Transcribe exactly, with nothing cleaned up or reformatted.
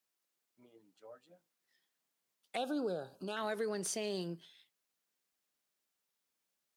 You mean in Georgia? Everywhere. Now everyone's saying